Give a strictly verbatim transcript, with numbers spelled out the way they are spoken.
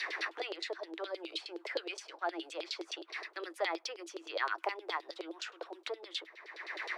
那也是很多的女性特别喜欢的一件事情。那么在这个季节啊，肝胆的这种疏通真的是